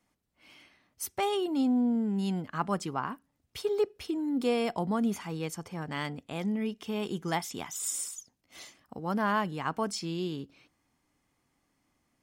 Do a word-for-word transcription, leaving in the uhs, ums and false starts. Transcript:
스페인인인 아버지와 필리핀계 어머니 사이에서 태어난 엔리케 이글레시아스. 워낙 이 아버지